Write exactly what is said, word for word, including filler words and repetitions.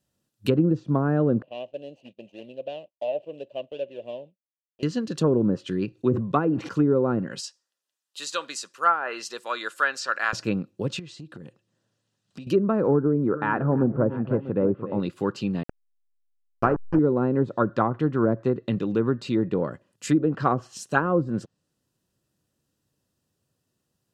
Getting the smile and confidence you've been dreaming about, all from the comfort of your home, isn't a total mystery with Bite Clear Aligners. Just don't be surprised if all your friends start asking, what's your secret? Begin by ordering your at-home impression kit today for only fourteen ninety-nine. Bite Clear Aligners are doctor-directed and delivered to your door. Treatment costs thousands.